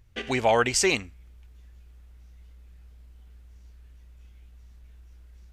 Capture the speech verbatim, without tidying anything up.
we've already seen.